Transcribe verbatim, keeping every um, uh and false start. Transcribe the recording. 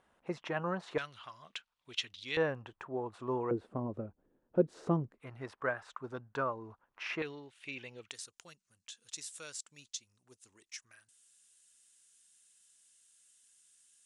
His generous young heart, which had yearned towards Laura's father, had sunk in his breast with a dull, chill feeling of disappointment at his first meeting with the rich man.